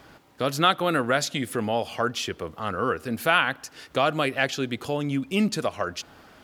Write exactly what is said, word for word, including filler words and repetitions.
God's not going to rescue you from all hardship of, on earth. In fact, God might actually be calling you into the hardship.